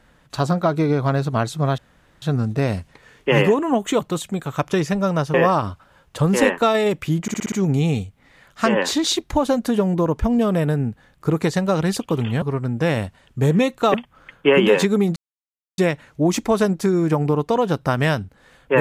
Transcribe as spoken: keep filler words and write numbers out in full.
자산 가격에 관해서 말씀을 하셨는데 예. 이거는 혹시 어떻습니까? 갑자기 생각나서 와 예. 전세가의 예. 비중이 한 예. 칠십 퍼센트 정도로 평년에는 그렇게 생각을 했었거든요. 그러는데 매매가 예. 근데 예. 지금 이제 오십 퍼센트 정도로 떨어졌다면